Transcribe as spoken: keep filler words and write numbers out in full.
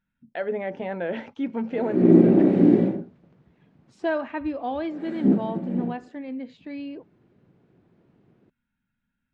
everything I can to keep them feeling decent. So have you always been involved in the Western industry?